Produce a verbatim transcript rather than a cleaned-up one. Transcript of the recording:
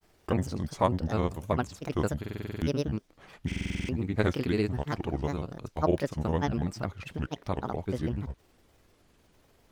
ganz interessant, äh, weil man sich das irgendwie Hälfte gelesen hat oder das behauptet, sondern man es nachgeschmeckt hat oder auch gesehen hat.